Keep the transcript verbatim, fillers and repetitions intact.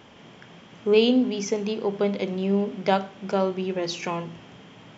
Lane recently opened a new Dak Galbi restaurant